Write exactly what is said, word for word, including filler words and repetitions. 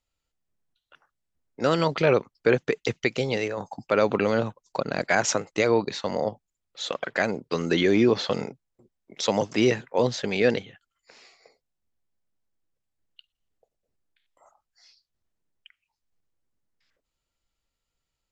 No, no, claro, pero es, pe- es pequeño, digamos, comparado por lo menos con acá Santiago, que somos, so- acá en donde yo vivo son, somos diez once millones ya.